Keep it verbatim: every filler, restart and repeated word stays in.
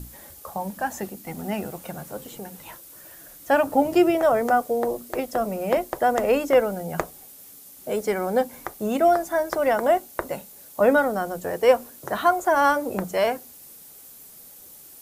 건가스기 때문에 이렇게만 써주시면 돼요. 자, 그럼 공기비는 얼마고? 일 점 일. 그 다음에 에이 제로는요? 에이 제로는 이론 산소량을 네, 얼마로 나눠줘야 돼요? 자, 항상 이제